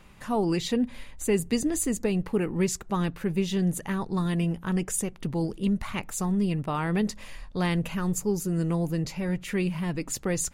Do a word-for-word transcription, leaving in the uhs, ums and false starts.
Coalition says business is being put at risk by provisions outlining unacceptable impacts on the environment. Land councils in the Northern Territory have expressed